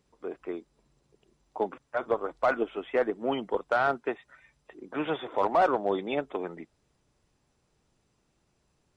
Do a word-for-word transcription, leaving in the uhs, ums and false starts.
este, conquistando respaldos sociales muy importantes, incluso se formaron movimientos en